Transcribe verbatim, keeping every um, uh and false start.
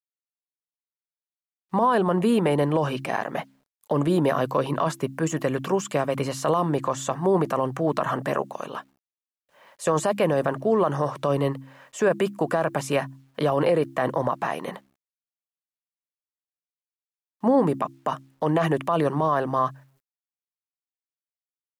Maailman viimeinen lohikäärme on viime aikoihin asti pysytellyt ruskeavetisessä lammikossa Muumitalon puutarhan perukoilla. Se on säkenöivän kullanhohtoinen, syö pikkukärpäsiä ja on erittäin omapäinen. Muumipappa on nähnyt paljon maailmaa